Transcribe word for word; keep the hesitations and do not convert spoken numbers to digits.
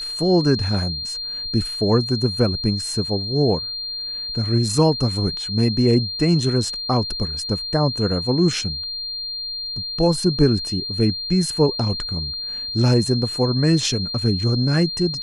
folded hands before the developing civil war, the result of which may be a dangerous outburst of counter-revolution. The possibility of a peaceful outcome lies in the formation of a united